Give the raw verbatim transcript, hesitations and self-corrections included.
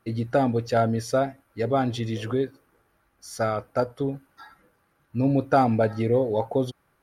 igitambo cya missa yabanjirijwe saa tatu n'umutambagiro wakozwe